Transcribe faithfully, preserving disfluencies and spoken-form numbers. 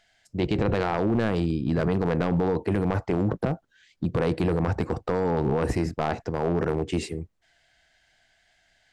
de qué trata cada una y, y también comentar un poco qué es lo que más te gusta y por ahí qué es lo que más te costó o decís, va, esto me aburre muchísimo.